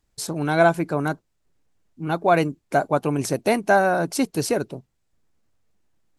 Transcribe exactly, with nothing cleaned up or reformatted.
Son una gráfica, una, una cuarenta cuatro mil setenta existe, ¿cierto?